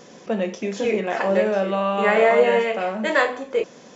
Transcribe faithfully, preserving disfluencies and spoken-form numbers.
open the queue so they like order a lot all that stuff